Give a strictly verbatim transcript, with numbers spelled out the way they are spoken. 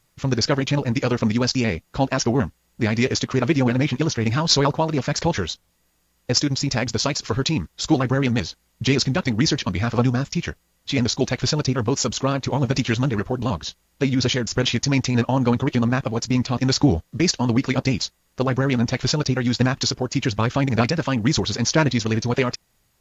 from the Discovery Channel and the other from the U S D A, called Ask the Worm. The idea is to create a video animation illustrating how soil quality affects cultures. As student C tags the sites for her team, school librarian Miz J is conducting research on behalf of a new math teacher. She and the school tech facilitator both subscribe to all of the teacher's Monday report blogs. They use a shared spreadsheet to maintain an ongoing curriculum map of what's being taught in the school, based on the weekly updates. The librarian and tech facilitator use the map to support teachers by finding and identifying resources and strategies related to what they are